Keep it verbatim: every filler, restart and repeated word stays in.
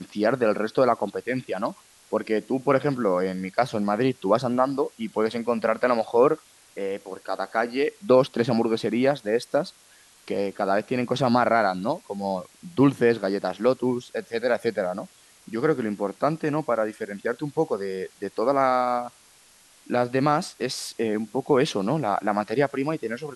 diferenciar del resto de la competencia, ¿no? Porque tú, por ejemplo, en mi caso, en Madrid, tú vas andando y puedes encontrarte a lo mejor eh, por cada calle dos, tres hamburgueserías de estas que cada vez tienen cosas más raras, ¿no? Como dulces, galletas Lotus, etcétera, etcétera, ¿no? Yo creo que lo importante, ¿no? Para diferenciarte un poco de, de todas la, las demás es eh, un poco eso, ¿no? La, la materia prima y tener sobre